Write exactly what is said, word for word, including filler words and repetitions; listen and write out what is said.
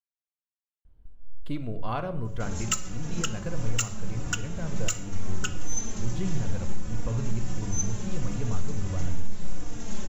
கிமு ஆறாம் நூற்றாண்டில் இந்திய நகரமயமாக்கலின் இரண்டாவது அலையின் போது உஜ்ஜைன் நகரம் இப்பகுதியில் ஒரு முக்கிய மையமாக உருவானது.